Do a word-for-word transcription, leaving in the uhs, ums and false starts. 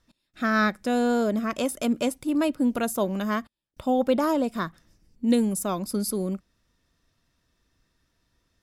หากเจอนะคะ เอส เอ็ม เอส ที่ไม่พึงประสงค์นะคะโทรไปได้เลยค่ะหนึ่งสองศูนย์ศูนย์